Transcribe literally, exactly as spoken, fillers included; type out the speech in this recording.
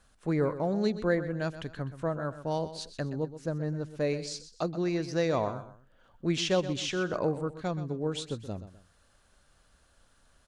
If we are only brave enough to confront our faults and look them in the face, ugly as they are, we shall be sure to overcome the worst of them.